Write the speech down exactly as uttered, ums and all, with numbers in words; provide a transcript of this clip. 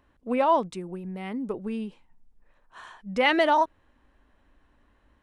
We all do, we men, but we... Damn it all!